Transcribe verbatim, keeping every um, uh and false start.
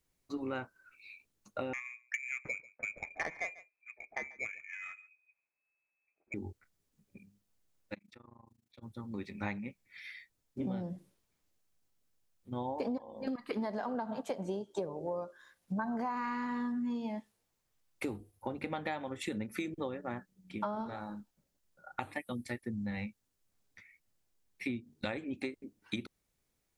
dù là uh, dành cho cho cho người trưởng thành ấy, nhưng mà ừ. nó chuyện Nhật, nhưng mà chuyện Nhật là ông đọc những chuyện gì, kiểu manga hay kiểu có những cái manga mà nó chuyển thành phim rồi ấy bà, kiểu ờ. là Attack on Titan này, thì đấy những cái ý